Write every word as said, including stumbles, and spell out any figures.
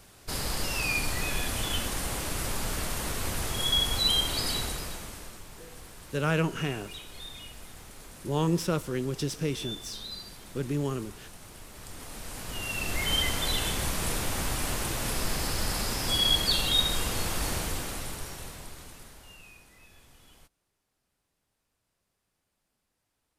that I don't have. Long suffering, which is patience, would be one of them.